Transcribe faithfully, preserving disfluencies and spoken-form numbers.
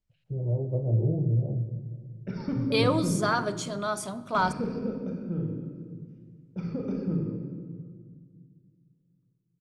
Sei lá, o vagalume, né? Eu usava, tinha, nossa, é um clássico.